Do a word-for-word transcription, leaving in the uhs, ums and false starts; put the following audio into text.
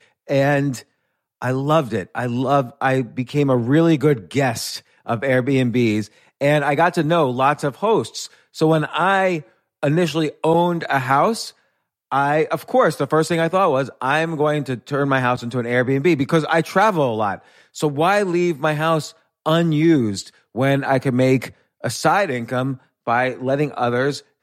And I loved it. I loved, I became a really good guest of Airbnbs, and I got to know lots of hosts. So when I initially owned a house, I, of course, the first thing I thought was, I'm going to turn my house into an Airbnb because I travel a lot. So why leave my house unused when I can make a side income by letting others